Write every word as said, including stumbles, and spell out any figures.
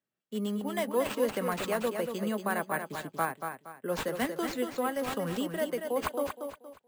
Y ningún negocio es demasiado pequeño para participar. Los eventos virtuales son libres de costo